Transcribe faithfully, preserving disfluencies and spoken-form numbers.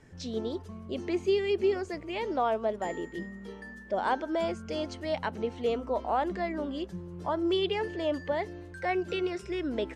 चीनी, ये पिसी हुई भी हो सकती है, नॉर्मल वाली भी। तो अब मैं स्टेज पे अपनी फ्लेम को ऑन कर लूँगी और मीडियम फ्लेम पर कंटिन्यूसली मिक्स